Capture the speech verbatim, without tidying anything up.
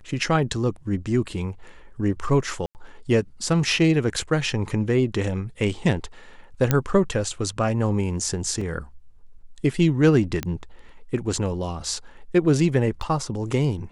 She tried to look rebuking, reproachful, yet some shade of expression conveyed to him a hint that her protest was by no means sincere. If he really didn't, it was no loss. It was even a possible gain.